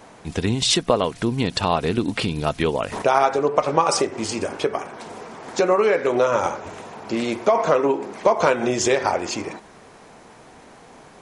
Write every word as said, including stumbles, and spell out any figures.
သတင်းရှစ်ပတ်လောက်တိုးမြင့်ထားရတယ်လို့ဦးခင်ကပြောပါတယ်ဒါဟာကျွန်တော်ပထမအဆင့်ပြီးစီးတာဖြစ်ပါတယ်ကျွန်တော်တို့ရဲ့လုပ်ငန်းဟာဒီကောက်ခံလို့ကောက်ခံနေစေဟာတွေရှိတယ်